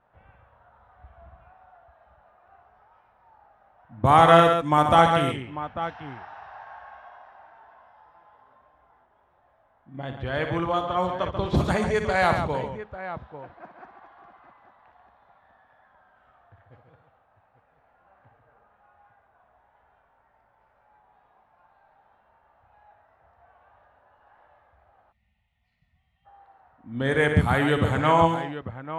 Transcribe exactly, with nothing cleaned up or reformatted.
भारत माता की माता की मैं जय बुलवाता हूं तब तो सुनाई देता है आपको देता है आपको मेरे भाइयों बहनों भाइयों बहनों